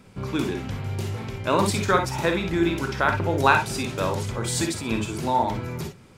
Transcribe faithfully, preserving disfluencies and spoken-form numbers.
included. L M C Truck's heavy-duty retractable lap seat belts are sixty inches long.